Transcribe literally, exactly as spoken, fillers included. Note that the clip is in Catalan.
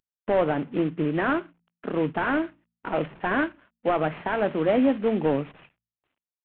Poden inclinar, rotar, alçar o abaixar les orelles d'un gos.